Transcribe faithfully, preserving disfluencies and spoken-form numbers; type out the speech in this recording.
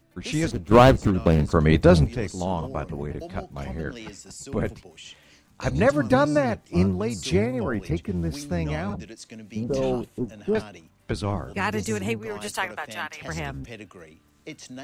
She has a drive-through lane for me. It doesn't take long, by the way, to cut my hair. But I've never done that in late January, taking this thing out. So it's just bizarre. Got to do it. Hey, we were just talking about John Abraham.